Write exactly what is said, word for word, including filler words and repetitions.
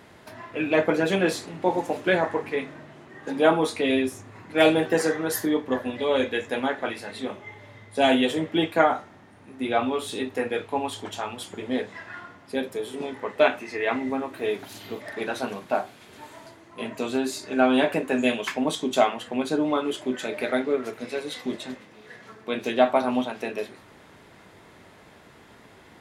La ecualización es un poco compleja porque tendríamos que realmente hacer un estudio profundo de, del tema de ecualización. O sea, y eso implica, digamos, entender cómo escuchamos primero, ¿cierto? Eso es muy importante y sería muy bueno que lo pudieras anotar. Entonces, en la medida que entendemos cómo escuchamos, cómo el ser humano escucha y qué rango de frecuencias escucha, pues entonces ya pasamos a entender